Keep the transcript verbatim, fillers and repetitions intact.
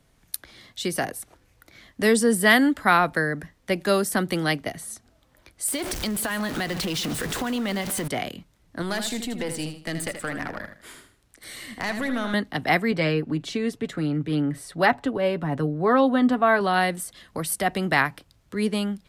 She says, there's a Zen proverb that goes something like this. Sit in silent meditation for twenty minutes a day. Unless you're too busy, then sit for an hour. Every moment of every day, we choose between being swept away by the whirlwind of our lives or stepping back, breathing,